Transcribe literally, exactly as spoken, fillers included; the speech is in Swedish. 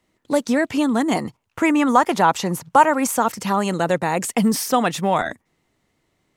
Like European linen, premium luggage options, buttery soft Italian leather bags, and so much more.